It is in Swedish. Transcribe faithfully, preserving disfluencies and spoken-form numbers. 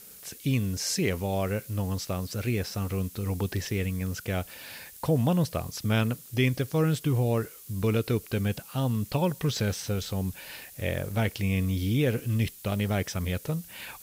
inse var någonstans resan runt robotiseringen ska komma någonstans. Men det är inte förrän du har bullat upp det med ett antal processer som eh, verkligen ger nyttan i verksamheten